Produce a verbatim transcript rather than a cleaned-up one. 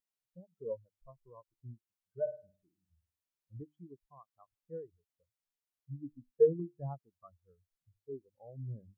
The cat girl had proper opportunities to dress Mister Eden, and if she were taught how to carry herself, you would be fairly dazzled by her, and so would all men